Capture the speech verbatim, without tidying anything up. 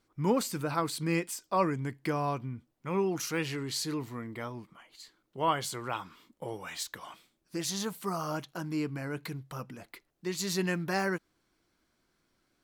Most of the housemates are in the garden. Not all treasure is silver and gold, mate. Why is the ram always gone? This is a fraud on the American public. This is an embarrassment.